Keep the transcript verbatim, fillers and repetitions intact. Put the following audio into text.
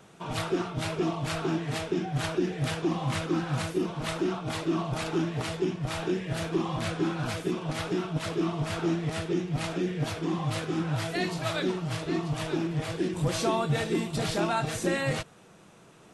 خوشا دلی که شود سه